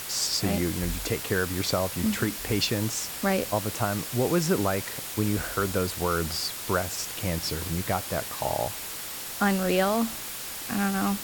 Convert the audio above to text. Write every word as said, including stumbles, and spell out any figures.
So right. you, you know, you take care of yourself, you mm-hmm. treat patients right. all the time. What was it like when you heard those words, breast cancer, when you got that call? Unreal. I don't know.